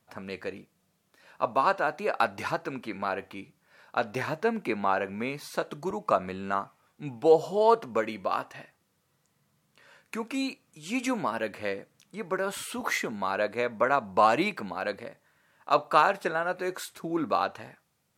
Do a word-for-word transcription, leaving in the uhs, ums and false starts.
ہم نے کری۔ اب بات آتی ہے ادھیاتم کے مارگ کی۔ ادھیاتم کے مارگ میں ستگرو کا ملنا بہت بڑی بات ہے، کیونکہ یہ جو مارگ ہے یہ بڑا سوکشم مارگ ہے، بڑا باریک مارگ ہے۔ اب کار چلانا تو ایک استھول بات ہے،